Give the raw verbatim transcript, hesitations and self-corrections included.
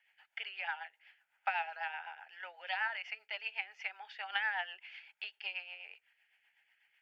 criar para lograr esa inteligencia emocional y que